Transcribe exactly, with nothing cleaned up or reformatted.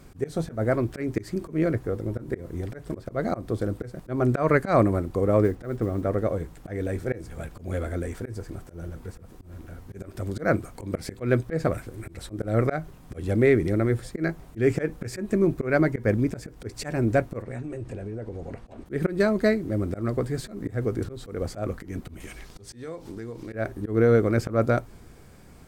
De eso se pagaron treinta y cinco millones, creo que tengo entendido, y el resto no se ha pagado. Entonces la empresa me ha mandado recado, no me han cobrado directamente, me han mandado recado, oye, paguen la diferencia. Vale, ¿cómo voy a pagar la diferencia si no está la, la empresa la, la, la, no está funcionando? Conversé con la empresa, para hacer una razón de la verdad, los llamé, vinieron a mi oficina y le dije, a ver, presénteme un programa que permita, ¿cierto?, echar a andar, pero realmente la vida como corresponde. Me dijeron, ya, ok, me mandaron una cotización y esa cotización sobrepasaba los quinientos millones. Entonces yo digo, mira, yo creo que con esa plata